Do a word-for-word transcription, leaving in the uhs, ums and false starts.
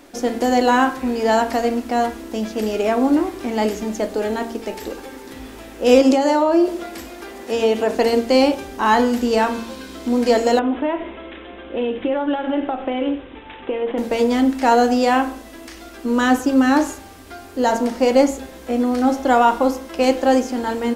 Docente de la Unidad Académica de Ingeniería uno en la licenciatura en Arquitectura. El día de hoy, eh, referente al Día Mundial de la Mujer, eh, quiero hablar del papel que desempeñan cada día más y más las mujeres en unos trabajos que tradicionalmente